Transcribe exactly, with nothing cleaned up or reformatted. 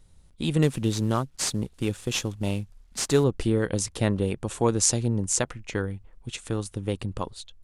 Even if it does not submit, the official may still appear as a candidate before the second and separate jury which fills the vacant post.